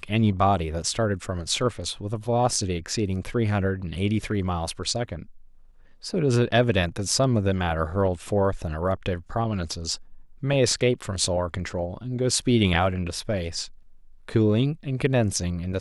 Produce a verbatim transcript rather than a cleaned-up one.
any body that started from its surface with a velocity exceeding three hundred eighty-three miles per second. So it is evident that some of the matter hurled forth in eruptive prominences may escape from solar control and go speeding out into space, cooling and condensing into